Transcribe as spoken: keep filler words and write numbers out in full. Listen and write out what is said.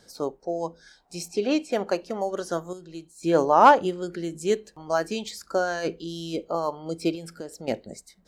по десятилетиям, каким образом выглядела и выглядит младенческая и материнская смертность.